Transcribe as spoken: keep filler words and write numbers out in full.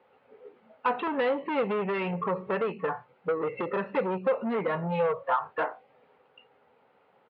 Attualmente vive in Costa Rica, dove si è trasferito negli anni ottanta.